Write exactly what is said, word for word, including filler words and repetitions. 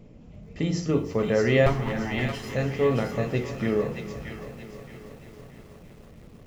Please look for Daria when you reach Central Narcotics Bureau.